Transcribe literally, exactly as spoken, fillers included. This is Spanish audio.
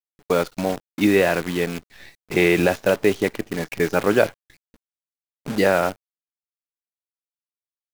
puedas como idear bien eh, la estrategia que tienes que desarrollar. Ya